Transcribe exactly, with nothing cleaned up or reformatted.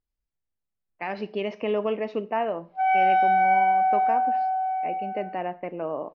Claro, si quieres que luego el resultado quede como toca, pues hay que intentar hacerlo